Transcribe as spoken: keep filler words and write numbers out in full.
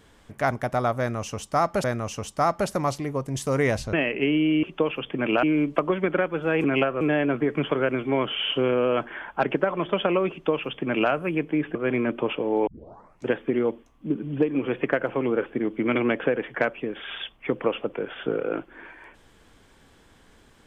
Αν καταλαβαίνω σωστά, πέστε, σωστά, πέστε μας λίγο την ιστορία σας. Ναι, ή τόσο στην Ελλάδα. Η Παγκόσμια Τράπεζα είναι Ελλάδα, είναι ένας διεθνής οργανισμός ε, αρκετά γνωστός, αλλά όχι τόσο στην Ελλάδα, γιατί δεν είναι τόσο δραστηριο, δεν είναι ουσιαστικά καθόλου δραστηριοποιημένος, με εξαίρεση κάποιες πιο πρόσφατες ε,